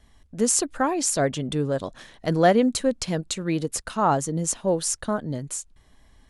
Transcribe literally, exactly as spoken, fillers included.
This surprised Sergeant Doolittle and led him to attempt to read its cause in his host's countenance.